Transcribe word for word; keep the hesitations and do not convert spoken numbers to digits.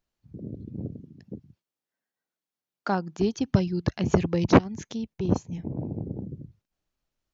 как дети поют азербайджанские песни